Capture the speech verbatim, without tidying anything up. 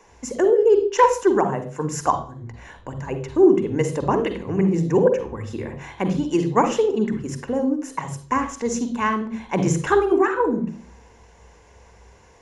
He's only just arrived from Scotland, but I told him Mister Bundercombe and his daughter were here, and he is rushing into his clothes as fast as he can and is coming round.